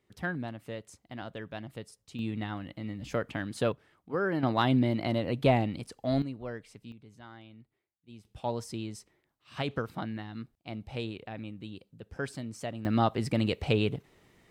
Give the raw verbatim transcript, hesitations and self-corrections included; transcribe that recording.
return benefits and other benefits to you now and, and in the short term. So we're in alignment, and it, again, it only works if you design these policies, hyper fund them, and pay. I mean, the the person setting them up is going to get paid